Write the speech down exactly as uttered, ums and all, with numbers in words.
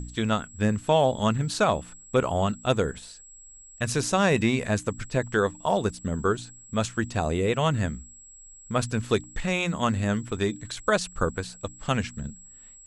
do not then fall on himself, but on others. And society, as the protector of all its members, must retaliate on him, must inflict pain on him for the express purpose of punishment,